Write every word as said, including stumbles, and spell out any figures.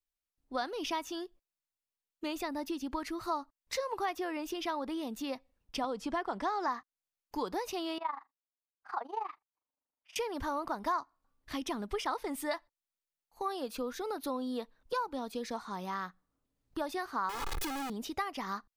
完美杀青。没想到剧集播出后，这么快就有人欣赏我的演技，找我去拍广告了，果断签约呀！好耶！是你拍完广告，还涨了不少粉丝。荒野求生的综艺要不要接受好呀？表现好就能名气大涨。